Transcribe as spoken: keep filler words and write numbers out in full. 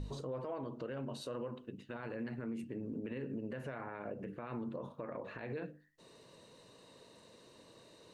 بص، هو طبعا الطريقه مؤثره برضه في الدفاع، لان احنا مش بن- بن- بندافع دفاع متاخر او حاجه.